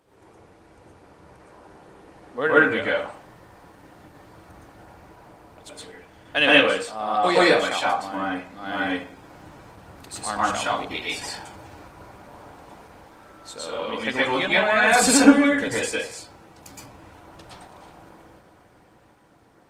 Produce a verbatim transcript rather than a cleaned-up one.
Where did, Where did it go? go? That's weird. Anyways, Anyways uh, oh yeah, oh yeah my, my shots. My, my, my arm shot will be eight. So, so let me take, take a look again. Okay, six.